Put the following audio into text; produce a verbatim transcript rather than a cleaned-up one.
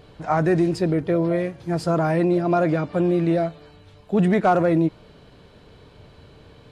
आधे दिन से बैठे हुए, यहाँ सर आए नहीं, हमारा ज्ञापन नहीं लिया, कुछ भी कार्रवाई नहीं।